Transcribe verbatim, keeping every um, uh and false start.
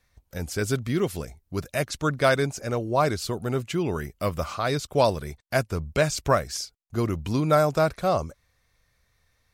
and says it beautifully with expert guidance and a wide assortment of jewelry of the highest quality at the best price. Go to Blue Nile dot com.